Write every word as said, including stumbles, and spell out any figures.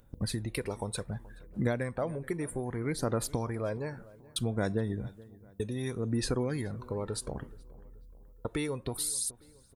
masih dikit lah konsepnya. Nggak ada yang tahu, mungkin di full release ada storyline-nya, semoga aja gitu. Jadi lebih seru lagi kan kalau ada story. Tapi untuk